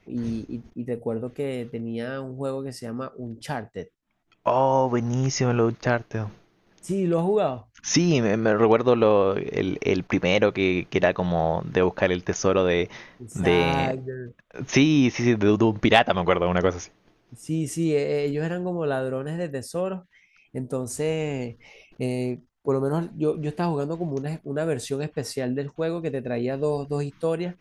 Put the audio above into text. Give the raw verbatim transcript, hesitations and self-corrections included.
y, y, y recuerdo que tenía un juego que se llama Uncharted. Oh, buenísimo el Uncharted. Sí, ¿lo has jugado? Sí, me, me recuerdo lo, el, el primero que, que era como de buscar el tesoro de, de... Exacto. Sí, sí, sí, de, de un pirata, me acuerdo, una cosa así. Sí, sí, e- ellos eran como ladrones de tesoros. Entonces, eh, por lo menos yo, yo estaba jugando como una, una versión especial del juego que te traía dos, dos historias.